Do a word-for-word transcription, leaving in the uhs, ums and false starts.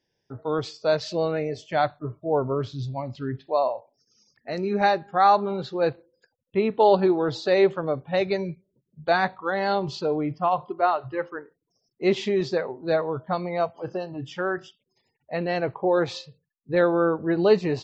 First Thessalonians chapter four, verses one through twelve. And you had problems with people who were saved from a pagan background, so we talked about different issues that, that were coming up within the church. And then, of course, there were religious